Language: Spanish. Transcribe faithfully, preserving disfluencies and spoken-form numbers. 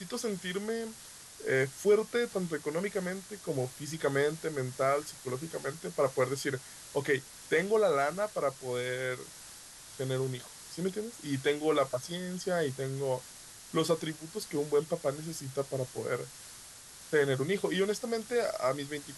necesito sentirme eh, fuerte tanto económicamente como físicamente, mental, psicológicamente, para poder decir, ok, tengo la lana para poder tener un hijo, ¿sí me entiendes? Y tengo la paciencia y tengo los atributos que un buen papá necesita para poder tener un hijo. Y honestamente, a mis veinticuatro